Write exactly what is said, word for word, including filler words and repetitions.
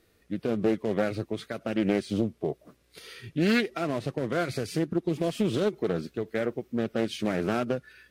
e também conversa com os catarinenses um pouco. E a nossa conversa é sempre com os nossos âncoras, que eu quero cumprimentar, antes de mais nada,